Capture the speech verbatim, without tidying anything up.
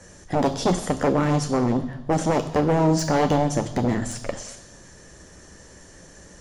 and the kiss of the wise woman was like the rose gardens of Damascus.